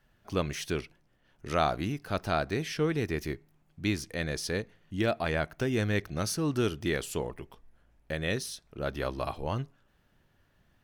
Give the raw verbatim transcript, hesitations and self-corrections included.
açıklamıştır. Ravi Katade şöyle dedi: Biz Enes'e ya ayakta yemek nasıldır diye sorduk. Enes radıyallahu anh,